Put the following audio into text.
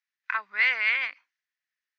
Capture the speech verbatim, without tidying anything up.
아, 왜?